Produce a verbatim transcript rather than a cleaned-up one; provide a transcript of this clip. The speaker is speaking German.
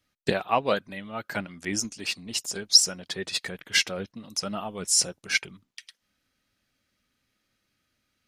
Der Arbeitnehmer kann im Wesentlichen nicht selbst seine Tätigkeit gestalten und seine Arbeitszeit bestimmen.